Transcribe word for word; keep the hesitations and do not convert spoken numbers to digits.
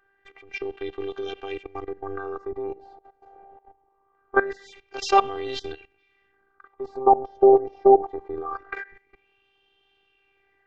I'm sure people look at that page and wonder what on earth it is. But it's a summary, isn't it? It's a long story short, if you like.